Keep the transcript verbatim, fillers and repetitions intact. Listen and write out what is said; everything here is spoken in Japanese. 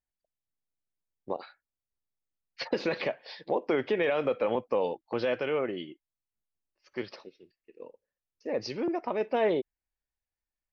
まあ、なんか、もっと受け狙うんだったらもっとこじゃれた料理作ると思うんですけど、なんか自分が食べたい